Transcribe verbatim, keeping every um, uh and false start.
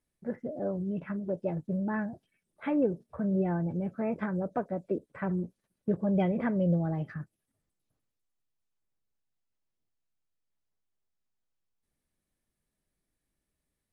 ก็คือเออมีทำก๋วยเตี๋ยวกินบ้างถ้าอยู่คนเดียวเนี่ยไม่ค่อยได้ทำแล้วปกติทำอยู่คนเดียวนี่ทำเมนูอะไรคะ